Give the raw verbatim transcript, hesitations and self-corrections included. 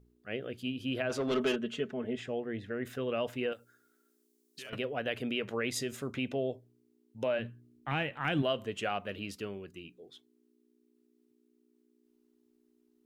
right? Like he he has a little bit of the chip on his shoulder. He's very Philadelphia. So yeah. I get why that can be abrasive for people, but I I love the job that he's doing with the Eagles.